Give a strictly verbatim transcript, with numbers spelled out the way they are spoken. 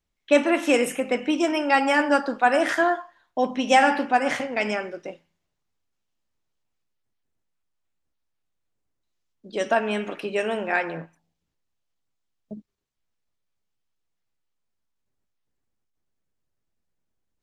¿Qué prefieres, que te pillen engañando a tu pareja o pillar a tu pareja engañándote? Yo también, porque yo no engaño.